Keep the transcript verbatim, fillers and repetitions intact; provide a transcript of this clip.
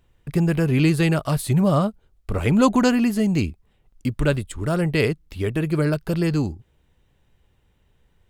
కిందట రిలీజైన ఆ సినిమా ప్రైమ్లో కూడా రిలీజైంది! ఇప్పుడది చూడాలంటే థియేటర్కి వెళ్లక్కర్లేదు.